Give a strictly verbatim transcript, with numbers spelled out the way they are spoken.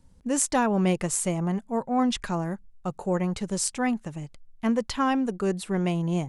This dye will make a salmon or orange color according to the strength of it and the time the goods remain in.